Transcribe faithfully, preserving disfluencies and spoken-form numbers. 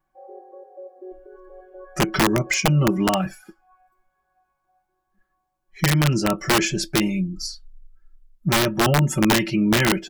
The corruption of life. Humans are precious beings. They are born for making merit